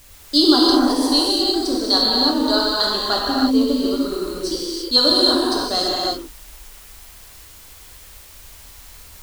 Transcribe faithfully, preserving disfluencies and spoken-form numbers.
ఈ మధ్యన శ్రీనగర్కు చెందిన అభినవ్ డాట్ అనే పద్దెనిమిదేళ్ల యువకుడు గురించి ఎవరో నాకు చెప్పారు.